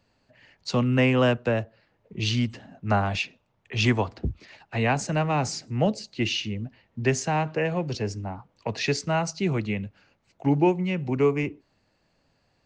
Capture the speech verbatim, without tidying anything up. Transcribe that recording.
co nejlépe žít náš život. A já se na vás moc těším desátého března od šestnácti hodin v klubovně budovy